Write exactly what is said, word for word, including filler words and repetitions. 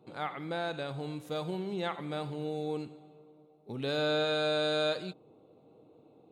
أعمالهم فهم يعمهون. أولئك